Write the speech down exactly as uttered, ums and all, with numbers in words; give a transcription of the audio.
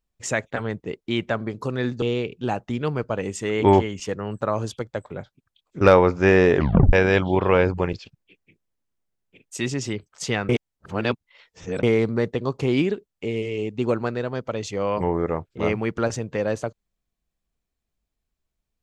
Exactamente. Y también con el de latino me parece Uf, que hicieron un trabajo espectacular. la voz de, del burro es buenísima. Sí, sí, sí. Sí, Andrés. Bueno, eh, me tengo que ir. Eh, de igual manera me pareció Muy bro. eh, Bueno. muy placentera esta